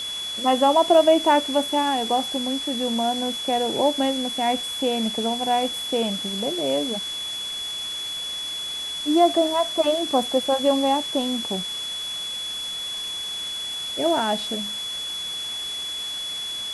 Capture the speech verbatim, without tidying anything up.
Mas vamos aproveitar que você, ah, eu gosto muito de humanas, quero, ou mesmo assim, artes cênicas, vamos para artes cênicas, beleza. Ia ganhar tempo, as pessoas iam ganhar tempo, eu acho.